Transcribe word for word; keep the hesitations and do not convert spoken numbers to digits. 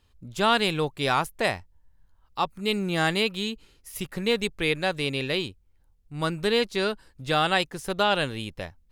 ज्हारें लोकें आस्तै अपने ञ्याणें गी सिक्खने दी प्रेरणा देने लेई मंदरें च जाना इक सधारण रीत ऐ।